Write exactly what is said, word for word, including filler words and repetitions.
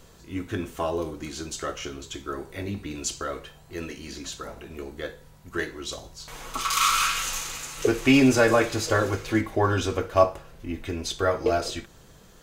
You can follow these instructions to grow any bean sprout in the Easy Sprout and you'll get great results. With beans, I like to start with three quarters of a cup. You can sprout less. You